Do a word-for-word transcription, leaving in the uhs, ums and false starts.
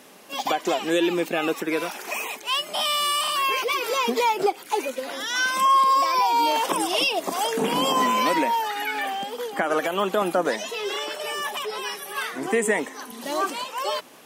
బట్టలు నువ్వు వెళ్ళి మీ ఫ్రెండ్ వచ్చాడు కదా వదిలే కదల కన్నా ఉంటే ఉంటది తీసే ఇంక